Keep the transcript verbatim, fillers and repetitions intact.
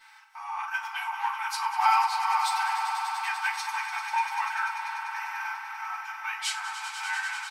uh, in the new ordinance allows us to get things cleaned up a little quicker and uh, to make sure that there is